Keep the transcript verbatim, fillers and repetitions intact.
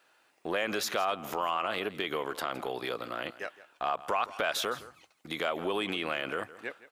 Landeskog Vrana, he had a big overtime goal the other night. Yep. Uh, Brock Besser. You got Willie Nylander. Yep.